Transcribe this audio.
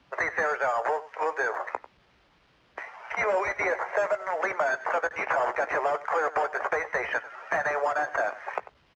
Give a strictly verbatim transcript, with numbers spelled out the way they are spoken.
Northeast Arizona, we'll, we'll do. Kilo India seven Lima in southern Utah, we got you loud and clear aboard the space station, N A one S S.